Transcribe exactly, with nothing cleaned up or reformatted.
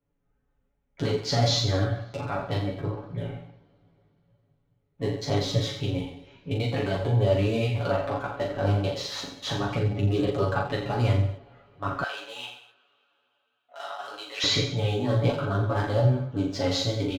tweet size-nya ke kapten itu. Nah, tweet size-nya segini. Ini tergantung dari level kapten kalian guys. Semakin tinggi level kapten kalian, maka ini uh, leadership-nya ini nanti akan nambah dan tweet size-nya jadi